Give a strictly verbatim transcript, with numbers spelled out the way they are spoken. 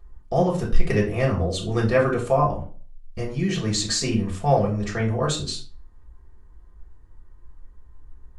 All of the picketed animals will endeavor to follow, and usually succeed in following the trained horses.